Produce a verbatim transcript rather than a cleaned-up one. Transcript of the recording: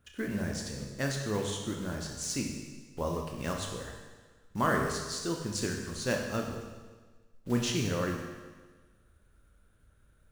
scrutinized him as girls scrutinize at sea while looking elsewhere. Marius still considered Cosette ugly, when she had already